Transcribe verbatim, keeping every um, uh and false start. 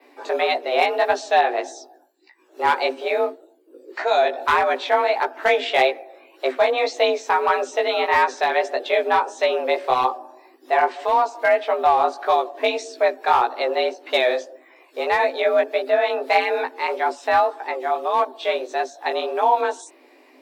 to me at the end of a service. Now, if you could, I would surely appreciate if when you see someone sitting in our service that you've not seen before, there are four spiritual laws called peace with God in these pews. You know, you would be doing them and yourself and your Lord Jesus an enormous